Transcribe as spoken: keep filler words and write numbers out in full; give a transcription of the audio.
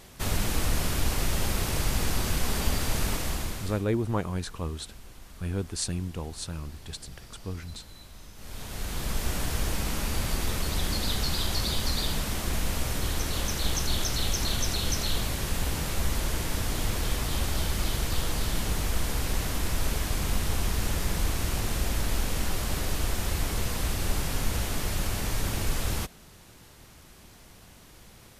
As I lay with my eyes closed, I heard the same dull sound of distant explosions.